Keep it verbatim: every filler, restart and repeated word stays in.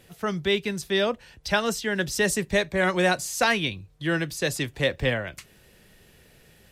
from Beaconsfield. Tell us you're an obsessive pet parent without saying you're an obsessive pet parent.